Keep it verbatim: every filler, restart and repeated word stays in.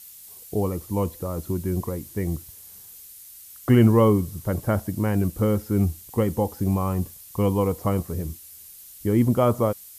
all ex-Lodge guys who are doing great things. Glyn Rhodes, a fantastic man in person, great boxing mind, got a lot of time for him. You know, even guys like